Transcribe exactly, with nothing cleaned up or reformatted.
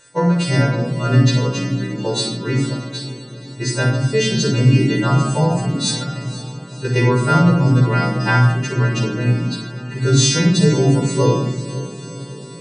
or mechanical, unintelligent, repulsive reflex is that the fishes of India did not fall from the sky, that they were found upon the ground after torrential rains, because streams had overflowed.